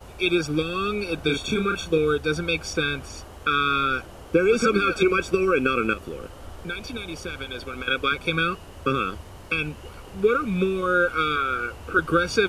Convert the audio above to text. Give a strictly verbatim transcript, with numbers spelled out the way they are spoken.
It is long. It, there's too much lore. It doesn't make sense. Uh, there is somehow too much lore and not enough lore. nineteen ninety-seven is when Men in Black came out. Uh-huh. And what a more uh, progressive